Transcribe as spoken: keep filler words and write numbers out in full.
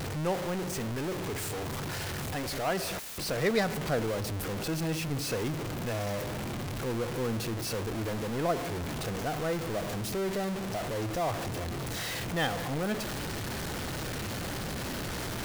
not when it's in the liquid form. Thanks guys. So here we have the polarizing filters, and as you can see, they're all oriented so that we don't get any light through. Turn it that way, the light comes through again, that way dark again. Now, I'm going to